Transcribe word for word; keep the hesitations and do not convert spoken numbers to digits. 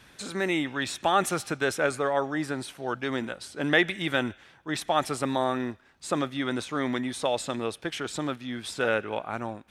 as many responses to this as there are reasons for doing this, and maybe even responses among some of you in this room when you saw some of those pictures. Some of you said, well, I don't